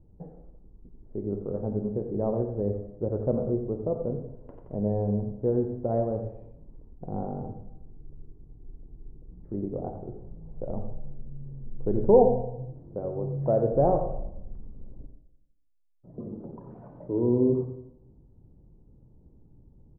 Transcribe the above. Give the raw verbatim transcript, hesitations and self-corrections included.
Figure for one hundred fifty dollars, they better come at least with something. And then very stylish uh, three D glasses. So, pretty cool. So let's try this out. Ooh.